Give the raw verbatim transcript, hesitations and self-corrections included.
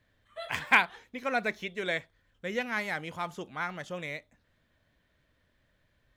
นี่กำลังจะคิดอยู่เลยแล้วยังไงอ่ะมีความสุขมากไหมช่วงนี้